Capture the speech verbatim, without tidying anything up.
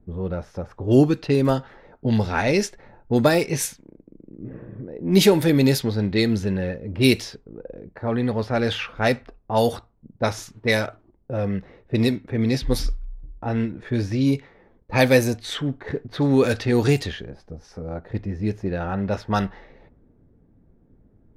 so dass das grobe Thema umreißt, wobei es nicht um Feminismus in dem Sinne geht. Caroline Rosales schreibt auch, dass der ähm, Feminismus an für sie teilweise zu, zu äh, theoretisch ist. Das äh, kritisiert sie daran, dass man